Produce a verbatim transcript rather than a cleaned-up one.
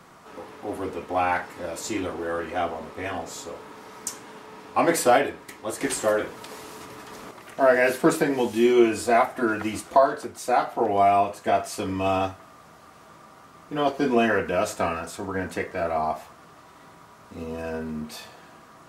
over the black uh, sealer we already have on the panels. So I'm excited. Let's get started. Alright guys, first thing we'll do is, after these parts had sat for a while, it's got some uh, you know, a thin layer of dust on it, so we're going to take that off. And